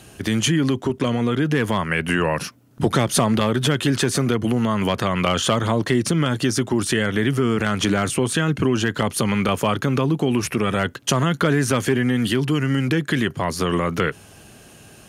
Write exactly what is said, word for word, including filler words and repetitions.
yedinci yılı kutlamaları devam ediyor. Bu kapsamda Arıcak ilçesinde bulunan vatandaşlar, halk eğitim merkezi kursiyerleri ve öğrenciler sosyal proje kapsamında farkındalık oluşturarak Çanakkale Zaferi'nin yıl dönümünde klip hazırladı.